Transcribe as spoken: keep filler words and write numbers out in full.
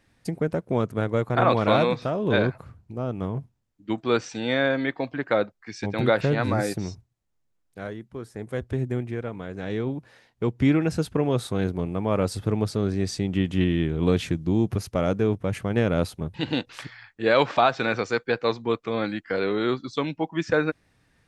cinquenta conto, mas agora com a Ah, não, tô namorada, falando. tá É, louco. Não dá não. dupla assim é meio complicado, porque você tem um gastinho a mais. Complicadíssimo. Aí, pô, sempre vai perder um dinheiro a mais, né? Aí eu, eu piro nessas promoções, mano. Na moral, essas promoçõezinhas assim de, de lanche duplo, essas paradas eu acho maneiraço, mano. E é o fácil, né? Só você apertar os botões ali, cara. Eu, eu, eu sou um pouco viciado